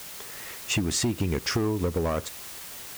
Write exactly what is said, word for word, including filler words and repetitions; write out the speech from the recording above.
She was seeking a true liberal arts